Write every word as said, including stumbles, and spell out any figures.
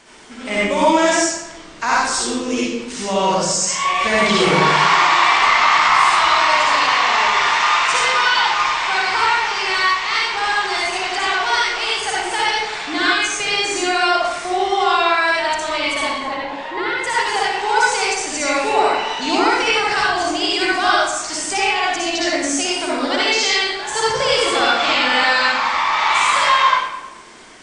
And bonus, absolutely flawless. Thank you.